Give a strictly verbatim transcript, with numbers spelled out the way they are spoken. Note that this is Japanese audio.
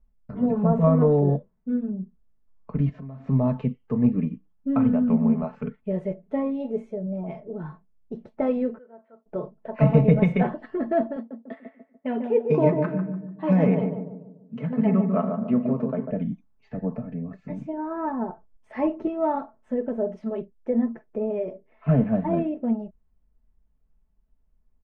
なので、もうま本当すます。あの、うん。クリスマスマーケット巡り、うんありだとうんうん。思います。いや、絶対いいですよね。うわ、行きたい欲がちょっと高まりました。でも結え、逆、構、はいはいはい。はい。なんか逆にどっか旅行とか行ったりしたことあります？私は、最近は、それこそ私も行ってなくて、はいはいはい。最後に